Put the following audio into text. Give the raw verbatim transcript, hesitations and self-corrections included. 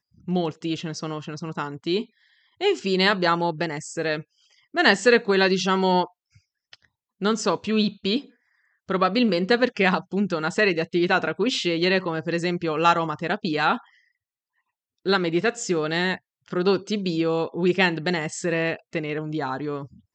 molti, ce ne sono, ce ne sono tanti. E infine abbiamo benessere. Benessere è quella, diciamo, non so, più hippie, probabilmente perché ha appunto una serie di attività tra cui scegliere, come per esempio l'aromaterapia, la meditazione, prodotti bio, weekend benessere, tenere un diario.